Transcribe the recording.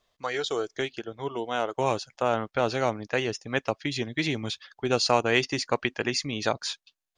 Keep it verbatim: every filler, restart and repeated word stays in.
Ma ei usu, et kõigil on hullumajale kohaselt ajanud pea segamini täiesti metafüüsiline küsimus, kuidas saada Eestis kapitalismi isaks.